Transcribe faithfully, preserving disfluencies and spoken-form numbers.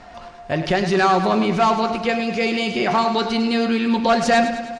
الكنز الأعظم إفاضتك منك إليك إحاضة النور المطلسم